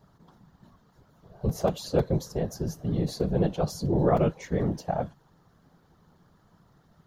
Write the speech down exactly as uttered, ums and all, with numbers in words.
In such circumstances, the use of an adjustable rudder trim tab